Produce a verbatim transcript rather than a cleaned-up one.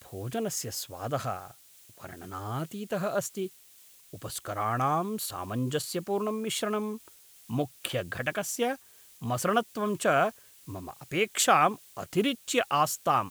भोजनस्य स्वादः वर्णनातीतः अस्ति, उपस्कराणां सामञ्जस्यपूर्णं मिश्रणं, मुख्यघटकस्य मसृणत्वं च मम अपेक्षाम् अतिरिच्य आस्ताम्।